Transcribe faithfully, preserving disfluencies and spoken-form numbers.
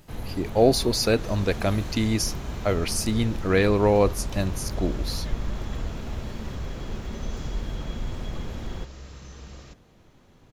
He also sat on the committees overseeing railroads and schools.